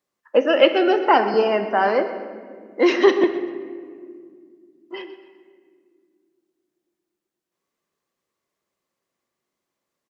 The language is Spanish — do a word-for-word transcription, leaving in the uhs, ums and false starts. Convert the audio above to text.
Eso eso no está bien, ¿sabes?